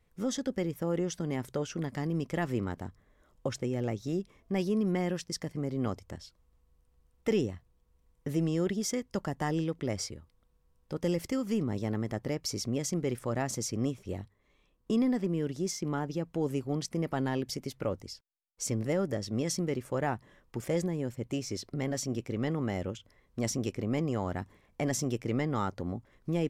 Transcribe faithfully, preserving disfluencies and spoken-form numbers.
Δώσε το περιθώριο στον εαυτό σου να κάνει μικρά βήματα, ώστε η αλλαγή να γίνει μέρος της καθημερινότητας. τρία. Δημιούργησε το κατάλληλο πλαίσιο. Το τελευταίο βήμα για να μετατρέψεις μια συμπεριφορά σε συνήθεια είναι να δημιουργείς σημάδια που οδηγούν στην επανάληψη της πρώτης. Συνδέοντας μια συμπεριφορά που θες να υιοθετήσεις με ένα συγκεκριμένο μέρος, μια συγκεκριμένη ώρα, ένα συγκεκριμένο άτομο, μια